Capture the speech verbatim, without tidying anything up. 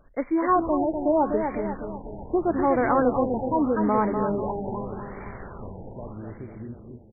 If you have the next day of this thing, you could hold her only just a hundred money.